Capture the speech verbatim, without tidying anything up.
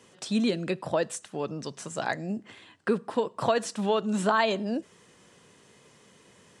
Reptilien gekreuzt wurden sozusagen, gekreuzt worden seien.